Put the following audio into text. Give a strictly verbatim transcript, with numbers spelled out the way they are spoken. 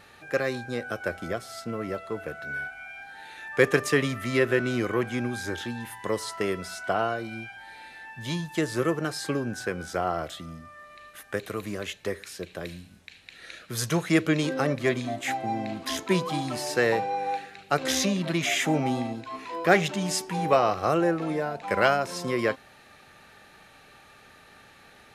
krajině a tak jasno jako ve dne. Petr celý vyjevený rodinu zří v prostém stáji, dítě zrovna sluncem září, v Petrovi až dech se tají. Vzduch je plný andělíčků, třpití se a křídly šumí, každý zpívá haleluja krásně jak